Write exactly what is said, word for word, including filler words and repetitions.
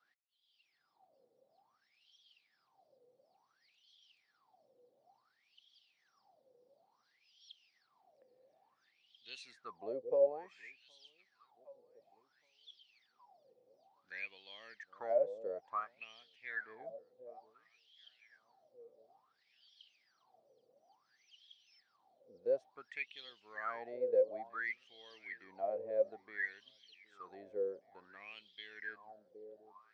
This is the blue Polish. They have a large crest or a top knot hairdo. This particular variety that we breed for, we do not have the beard. So these are the non-bearded